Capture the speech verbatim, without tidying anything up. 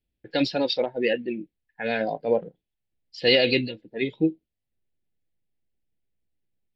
كام سنة بصراحة بيقدم حاجة يعتبر سيئة جدا في تاريخه.